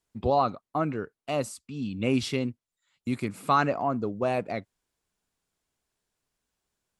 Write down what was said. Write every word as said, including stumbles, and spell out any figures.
blog under S B Nation. You can find it on the web at